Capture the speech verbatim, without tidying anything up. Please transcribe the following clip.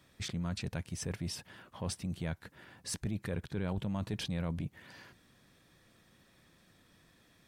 Jeśli macie taki serwis hosting jak Spreaker, który automatycznie robi